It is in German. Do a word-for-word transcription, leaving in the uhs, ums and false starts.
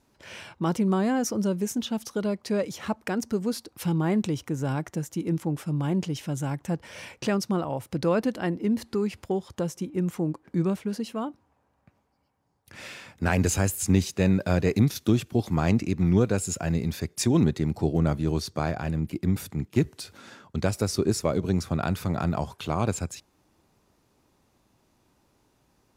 Martin Meyer ist unser Wissenschaftsredakteur. Ich habe ganz bewusst vermeintlich gesagt, dass die Impfung vermeintlich versagt hat. Klär uns mal auf. Bedeutet ein Impfdurchbruch, dass die Impfung überflüssig war? Nein, das heißt es nicht, denn äh, der Impfdurchbruch meint eben nur, dass es eine Infektion mit dem Coronavirus bei einem Geimpften gibt. Und dass das so ist, war übrigens von Anfang an auch klar. Das hat sich